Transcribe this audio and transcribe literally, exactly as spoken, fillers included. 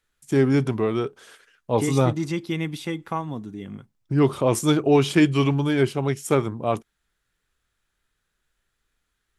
isteyebilirdim böyle. Aslında Keşfedecek yeni bir şey kalmadı diye mi? yok, aslında o şey durumunu yaşamak isterdim. Artık